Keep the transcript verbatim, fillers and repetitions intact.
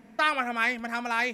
ตั้งมาทำไมมาทำอะไร